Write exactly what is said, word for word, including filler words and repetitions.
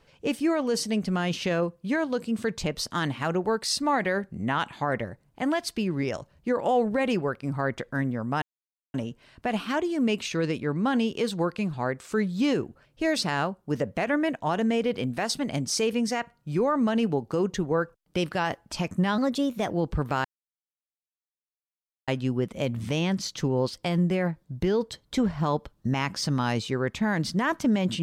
If you're listening to my show, you're looking for tips on how to work smarter, not harder. And let's be real, you're already working hard to earn your money. But how do you make sure that your money is working hard for you? Here's how. With a Betterment automated investment and savings app, your money will go to work. They've got technology that will provide you with advanced tools, and they're built to help maximize your returns, not to mention